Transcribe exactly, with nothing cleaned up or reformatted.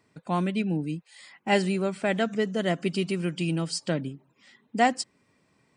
a comedy movie as we were fed up with the repetitive routine of study. That's